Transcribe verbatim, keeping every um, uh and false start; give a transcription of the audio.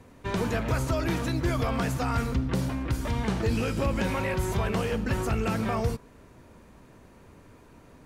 Und der Pastor lügt den Bürgermeister an. In Gröper will man jetzt zwei neue Blitzanlagen bauen.